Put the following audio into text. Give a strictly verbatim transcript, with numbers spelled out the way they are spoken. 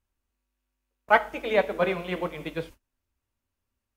Practically, you have to worry only about integers.